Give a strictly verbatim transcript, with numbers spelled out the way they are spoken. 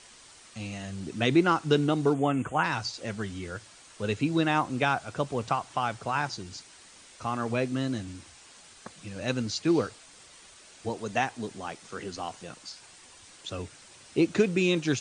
and maybe not the number one class every year, but if he went out and got a couple of top five classes, Connor Wegman and, you know, Evan Stewart, what would that look like for his offense? So it could be interesting.